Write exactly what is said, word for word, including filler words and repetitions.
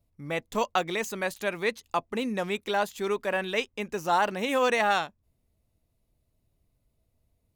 ਮੈਥੋਂ ਅਗਲੇ ਸਮੈਸਟਰ ਵਿੱਚ ਆਪਣੀ ਨਵੀਂ ਕਲਾਸ ਸ਼ੁਰੂ ਕਰਨ ਲਈ ਇੰਤਜ਼ਾਰ ਨਹੀਂ ਹੋ ਰਿਹਾ!